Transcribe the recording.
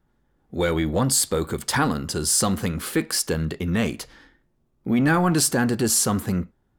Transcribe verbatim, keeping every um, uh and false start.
Where we once spoke of talent as something fixed and innate, we now understand it as something